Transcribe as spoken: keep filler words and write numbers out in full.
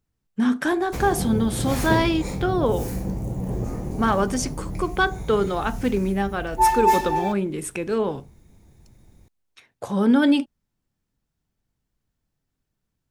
なかなかその素材と、まあ私クックパッドのアプリ見ながら作ることも多いんですけど、この肉